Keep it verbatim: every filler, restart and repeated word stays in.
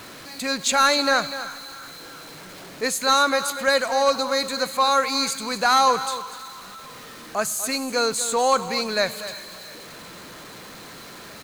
till China. Islam had spread all the way to the Far East without a single sword being left.